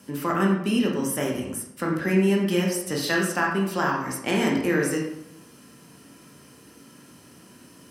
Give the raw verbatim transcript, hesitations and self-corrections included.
And for unbeatable savings, from premium gifts to show-stopping flowers and irresistible